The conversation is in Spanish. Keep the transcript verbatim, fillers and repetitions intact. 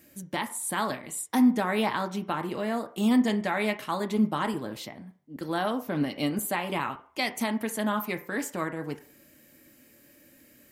best sellers, Undaria Algae Body Oil and Undaria Collagen Body Lotion. Glow from the inside out. Get ten percent off your first order with